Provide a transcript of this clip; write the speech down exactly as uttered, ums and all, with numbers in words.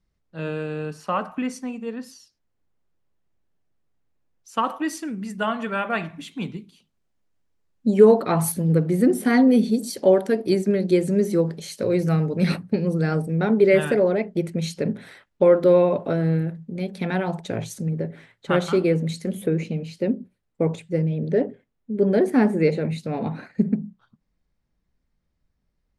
Ee, Saat Kulesi'ne gideriz. Saat Kulesi biz daha önce beraber gitmiş miydik? Yok aslında. Bizim seninle hiç ortak İzmir gezimiz yok işte. O yüzden bunu yapmamız lazım. Ben bireysel Evet. olarak gitmiştim. Orada o, e, ne Kemeraltı Çarşısı mıydı? Çarşıyı Aha. gezmiştim, söğüş yemiştim. Korkunç bir deneyimdi. Bunları sensiz yaşamıştım ama.